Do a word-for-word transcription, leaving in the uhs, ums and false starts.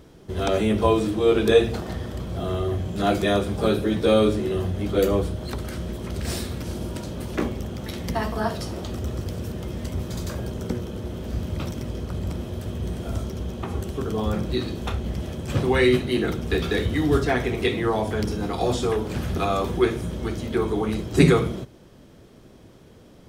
Uh, he imposed his will today. Uh, knocked down some clutch free throws. You know, he played awesome. Back left. For Devon, the way you know that, that you were attacking and getting your offense, and then also uh, with with Udoka, when you think of